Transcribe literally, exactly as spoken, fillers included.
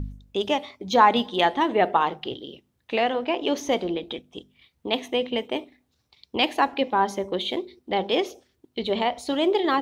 ठीक है, जारी किया था व्यापार के लिए। क्लियर हो गया, ये उससे रिलेटेड थी। नेक्स्ट देख लेते हैं। नेक्स्ट आपके पास है क्वेश्चन, दैट इज जो है सुरेंद्र नाथ